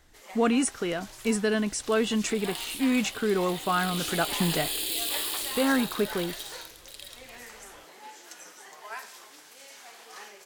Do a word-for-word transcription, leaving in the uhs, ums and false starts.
What is clear is that an explosion triggered a huge crude oil fire on the production deck. Very quickly,